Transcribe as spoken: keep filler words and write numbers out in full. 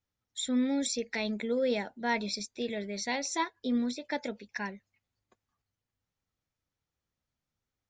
Su música incluía varios estilos de salsa y música tropical.